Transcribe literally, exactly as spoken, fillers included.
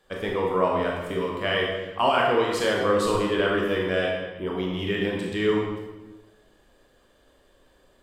I think overall we have to feel okay. I'll echo what you say on Grosel. He did everything that, you know, we needed him to do.